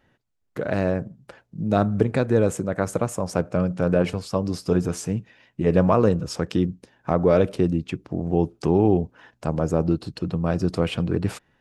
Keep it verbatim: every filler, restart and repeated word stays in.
É, na brincadeira, assim, na castração, sabe? Então, então é a junção dos dois, assim, e ele é uma lenda. Só que agora que ele, tipo, voltou, tá mais adulto e tudo mais, eu tô achando ele.